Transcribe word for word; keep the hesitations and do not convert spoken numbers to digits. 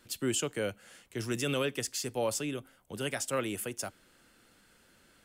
Un petit peu ça que, que je voulais dire, Noël, qu'est-ce qui s'est passé, là? On dirait qu'à cette heure, les fêtes, ça...